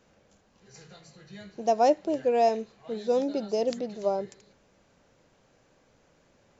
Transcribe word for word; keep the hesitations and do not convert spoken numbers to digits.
давай поиграем в зомби дерби два